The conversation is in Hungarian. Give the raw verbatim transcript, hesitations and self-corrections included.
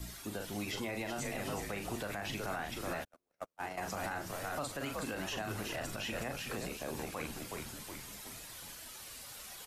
kutató is nyerjen az Európai Kutatási Tanács pályázatán, az pedig különösen, hogy ezt a sikert közép-európai.